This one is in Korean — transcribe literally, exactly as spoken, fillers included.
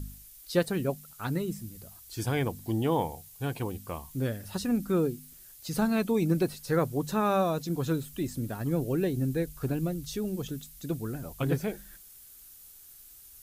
지하철역 안에 있습니다. 지상엔 없군요. 생각해보니까. 네, 사실은 그 지상에도 있는데 제가 못 찾은 것일 수도 있습니다. 아니면 원래 있는데 그날만 치운 것일지도 몰라요. 아니, 생...